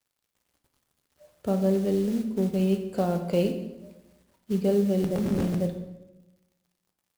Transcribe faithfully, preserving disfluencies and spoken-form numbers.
பகல் வெல்லும் குகையைக் காக்கை இகல் வெல்லும் வேந்தர்.